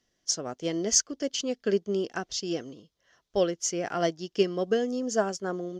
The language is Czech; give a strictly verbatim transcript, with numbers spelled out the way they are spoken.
Je neskutečně klidný a příjemný. Policie ale díky mobilním záznamům